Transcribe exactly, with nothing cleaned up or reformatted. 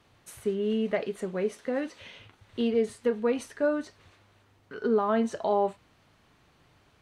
see that it's a waistcoat. It is the waistcoat lines of